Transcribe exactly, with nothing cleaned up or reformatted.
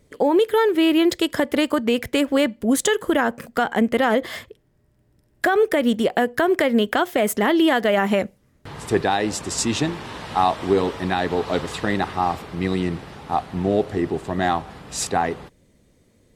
Omicron variant के खतरे को देखते हुए बूस्टर खुराक का अंतराल कम कर दिया कम करने का फैसला लिया गया है. Today's decision uh, will enable over three and a half million uh, more people from our state